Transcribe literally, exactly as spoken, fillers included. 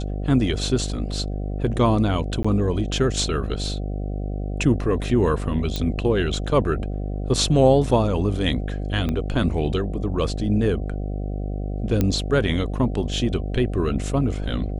priest and the assistants had gone out to an early church service to procure from his employer's cupboard a small vial of ink and a penholder with a rusty nib. Then, spreading a crumpled sheet of paper in front of him,